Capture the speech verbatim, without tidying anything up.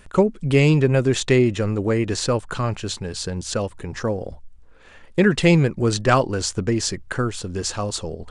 Cope gained another stage on the way to self-consciousness and self-control. Entertainment was doubtless the basic curse of this household.